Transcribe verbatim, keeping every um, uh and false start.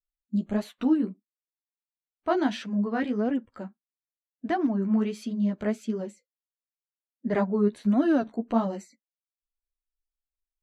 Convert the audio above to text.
Непростую? По-нашему говорила рыбка. Домой в море синее просилась. Дорогою цною откупалась.